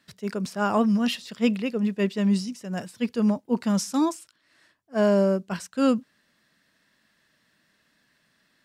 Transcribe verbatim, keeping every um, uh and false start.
comme ça: «Oh moi je suis réglée comme du papier à musique», ça n'a strictement aucun sens, heu, parce que